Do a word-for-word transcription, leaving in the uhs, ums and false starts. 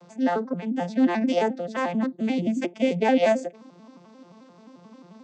La documentación al día, tú sabes, no me dice que ya había